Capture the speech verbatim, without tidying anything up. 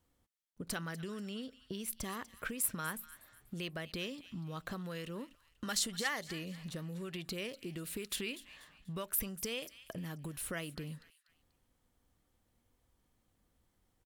utamaduni, Easter, Christmas, Labor Day, Mwaka Mweru, Mashujaa Day, Jamhuri Day, Eid Fitri, Boxing Day na Good Friday.